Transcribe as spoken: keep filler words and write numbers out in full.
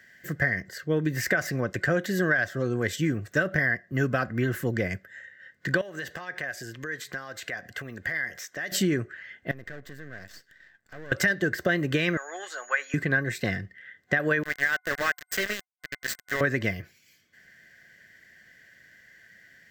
For parents, we'll be discussing what the coaches and refs really wish you, the parent, knew about the beautiful game. The goal of this podcast is to bridge the knowledge gap between the parents, that's you, and the coaches and refs. I will attempt to explain the game and rules in a way you can understand. That way, when you're out there watching Timmy, you can destroy the game.